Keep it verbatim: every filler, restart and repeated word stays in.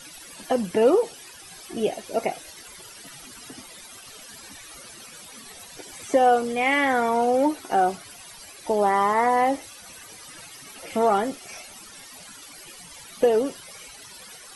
A boat? Yes, okay. So now, oh, glass, front, boat,